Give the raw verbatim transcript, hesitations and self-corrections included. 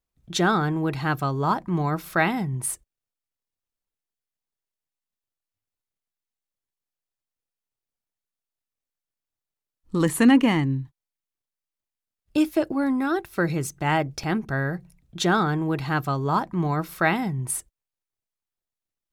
John would have a lot more friends. Listen again. If it were not for his bad temper, John would have a lot more friends.